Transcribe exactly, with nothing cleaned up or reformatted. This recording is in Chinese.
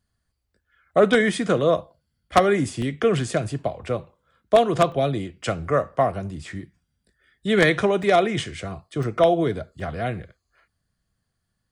而对于希特勒，帕维利奇更是向其保证，帮助他管理整个巴尔干地区，因为克罗地亚历史上就是高贵的雅利安人。